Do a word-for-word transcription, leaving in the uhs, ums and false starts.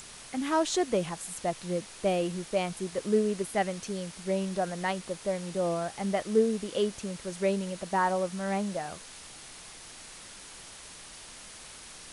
And how should they have suspected it, they who fancied that Louis the Seventeenth reigned on the ninth of Thermidor, and that Louis the Eighteenth was reigning at the Battle of Marengo?